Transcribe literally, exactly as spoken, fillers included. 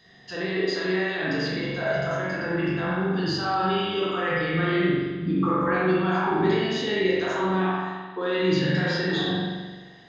Sarei sarei adiante, sì, esta esta oferta también está muy pensado en ellos para que vayan incorporando nuevas competencias y de esta forma poder insertarse, no sé,